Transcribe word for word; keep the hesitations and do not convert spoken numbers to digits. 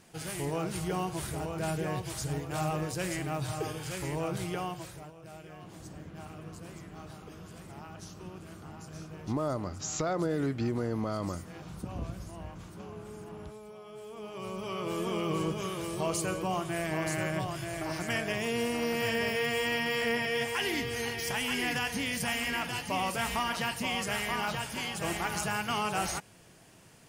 كل يوم خدر زينب زينب كل يوم خدر زينب زينب. Мама, самая любимая мама. حاسبانه محمله علی سیدتی زینب باب حاجتی زینب تو مگزنال است